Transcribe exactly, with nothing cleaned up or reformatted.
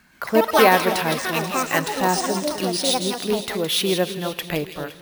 Clip the advertisements and fasten each neatly to a sheet of notepaper.